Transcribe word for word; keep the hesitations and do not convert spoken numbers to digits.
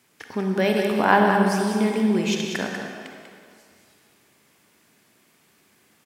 cun beida quala musina linguistica.